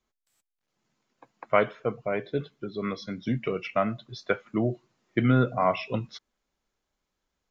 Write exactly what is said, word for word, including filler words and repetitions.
Weit verbreitet, besonders in Süddeutschland, ist der Fluch „Himmel, Arsch und Zwirn“.